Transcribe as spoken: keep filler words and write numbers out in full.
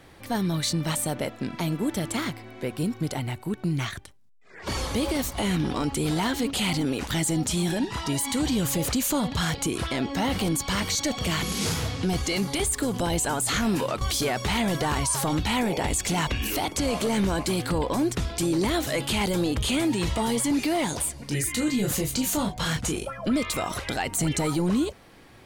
Aquamotion Wasserbetten. Ein guter Tag beginnt mit einer guten Nacht. Big F M und die Love Academy präsentieren die Studio vierundfünfzig Party im Perkins Park Stuttgart. Mit den Disco Boys aus Hamburg, Pierre Paradise vom Paradise Club, fette Glamour-Deko und die Love Academy Candy Boys and Girls. Die Studio vierundfünfzig Party. Mittwoch, dreizehnten Juni